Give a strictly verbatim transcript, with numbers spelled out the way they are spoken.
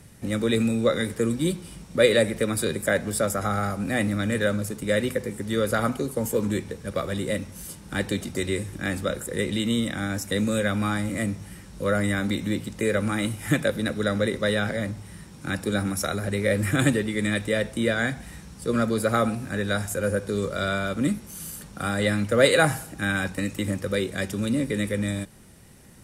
yang boleh membuatkan kita rugi, baiklah kita masuk dekat bursa saham kan, yang mana dalam masa tiga hari kata jual saham tu confirm duit dapat balik kan. Ha, tu cerita dia ha, sebab lately ni uh, scammer ramai kan, orang yang ambil duit kita ramai tapi nak pulang balik payah kan. Ha, itulah masalah dia kan. Jadi kena hati-hati lah eh. So menabur saham adalah salah satu uh, apa ni uh, yang terbaik lah, uh, alternatif yang terbaik. Uh, cumanya kena kena